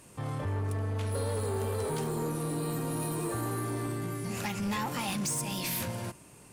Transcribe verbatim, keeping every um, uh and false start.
But now I am safe.